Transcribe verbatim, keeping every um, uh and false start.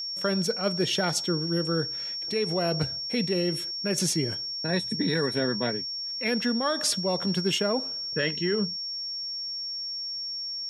Friends of the Shasta River, Dave Webb. Hey, Dave. Nice to see you. Nice to be here with everybody. Andrew Marks, welcome to the show. Thank you.